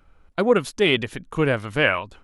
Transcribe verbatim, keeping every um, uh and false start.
I would have stayed if it could have availed.